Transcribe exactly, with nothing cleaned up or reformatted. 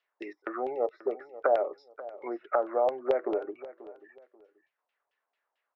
is a ring of six bells which are rung regularly.